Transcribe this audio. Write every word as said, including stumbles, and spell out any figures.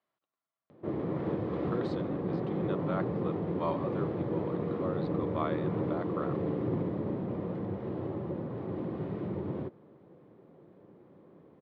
A person is doing a backflip while other people and cars go by in the background.